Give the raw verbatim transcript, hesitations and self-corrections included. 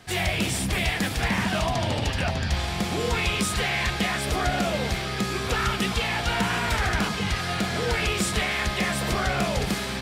Days spent and battled, we stand as proof. Bound together, we stand as proof.